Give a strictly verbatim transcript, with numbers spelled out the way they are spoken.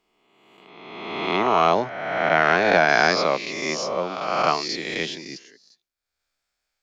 Meanwhile, Paradise Hockey is home to Bounty District.